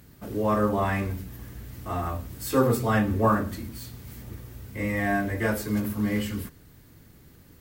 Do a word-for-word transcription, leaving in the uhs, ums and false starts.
water line, uh, service line warranties. And I got some information